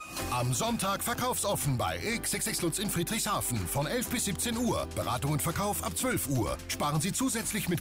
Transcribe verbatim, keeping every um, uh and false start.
Am Sonntag verkaufsoffen bei X X X Lutz in Friedrichshafen von elf bis siebzehn Uhr. Beratung und Verkauf ab zwölf Uhr. Sparen Sie zusätzlich mit